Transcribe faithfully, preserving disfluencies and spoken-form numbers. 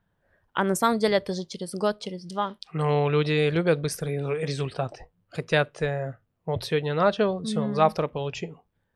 А на самом деле это же через год, через два. Ну, люди любят быстрые результаты. Хотят, э, вот сегодня начал, все, mm-hmm. завтра получил.